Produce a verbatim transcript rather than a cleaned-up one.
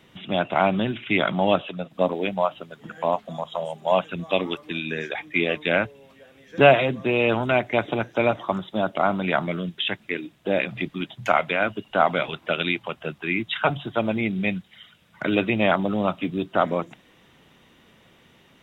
سمعت عامل في مواسم الذروة، مواسم النفاق ومواسم ذروة الاحتياجات، زائد هناك ثلاثة آلاف وخمسمائة عامل يعملون بشكل دائم في بيوت التعبئة بالتعبئة والتغليف والتدريج. خمسة وثمانين من الذين يعملون في بيوت التعبئة